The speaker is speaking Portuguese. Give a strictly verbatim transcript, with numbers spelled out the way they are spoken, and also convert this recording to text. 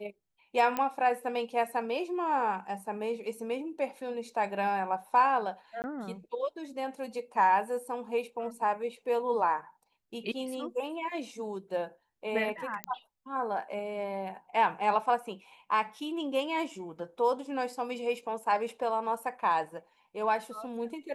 E há uma frase também que essa mesma, essa mes esse mesmo perfil no Instagram, ela fala que Hã. todos dentro de casa são responsáveis pelo lar e que Isso. ninguém ajuda. Eh, que que ela Verdade. fala? Eh, é, ela fala assim: "Aqui ninguém ajuda, todos nós somos responsáveis pela nossa casa". Eu acho isso Nossa. muito